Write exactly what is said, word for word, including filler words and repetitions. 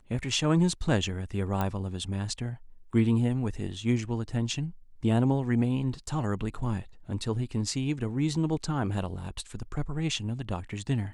After showing his pleasure at the arrival of his master, greeting him with his usual attention, the animal remained tolerably quiet until he conceived a reasonable time had elapsed for the preparation of the doctor's dinner.